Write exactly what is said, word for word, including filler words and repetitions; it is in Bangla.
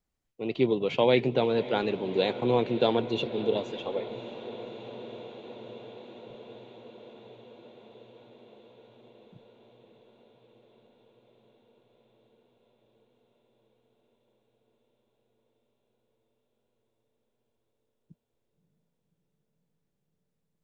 মানে কি বলবো, সবাই কিন্তু আমাদের প্রাণের বন্ধু, এখনো কিন্তু আমার যেসব বন্ধুরা আছে সবাই।